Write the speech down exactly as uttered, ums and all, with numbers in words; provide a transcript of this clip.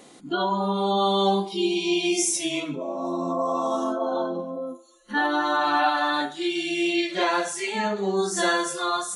Douquíssimo, aqui trazemos as nossas